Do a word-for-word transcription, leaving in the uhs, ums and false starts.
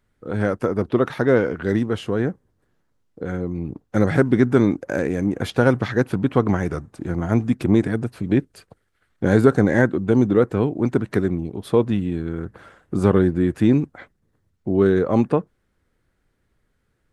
هي كتبت لك حاجه غريبه شويه. أم، انا بحب جدا آه، يعني اشتغل بحاجات في البيت واجمع عدد، يعني عندي كميه عدد في البيت. يعني عايز اقول لك انا قاعد قدامي دلوقتي اهو وانت بتكلمني قصادي آه، زرايديتين وقمطه